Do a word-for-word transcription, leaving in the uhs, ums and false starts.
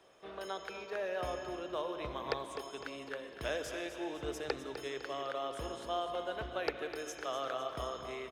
मना की जय आतुर दौरी महासुख दी जय, कैसे कूद सिंधु के पारा, सुरसा बदन पैठ विस्तारा आगे